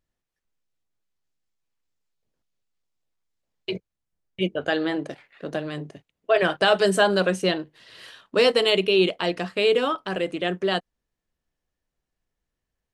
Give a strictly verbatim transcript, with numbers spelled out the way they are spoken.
Sí, sí, totalmente, totalmente. Bueno, estaba pensando recién, voy a tener que ir al cajero a retirar plata.